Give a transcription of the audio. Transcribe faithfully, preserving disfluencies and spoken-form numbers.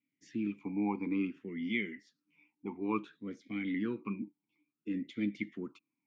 sealed for more than eighty-four years. The vault was finally opened in twenty fourteen.